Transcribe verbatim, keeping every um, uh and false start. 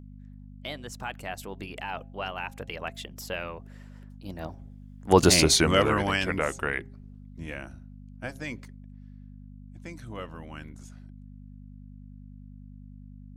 And this podcast will be out well after the election, so, you know. We'll just hey, assume that everything wins, turned out great. Yeah. I think I think whoever wins